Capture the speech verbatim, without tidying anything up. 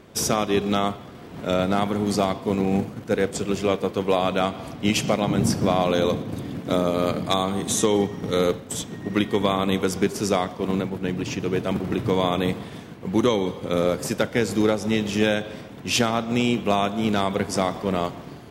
padesát jedna návrhů zákonů, které předložila tato vláda, již parlament schválil a jsou publikovány ve sbírce zákonů nebo v nejbližší době tam publikovány budou. Chci také zdůraznit, že žádný vládní návrh zákona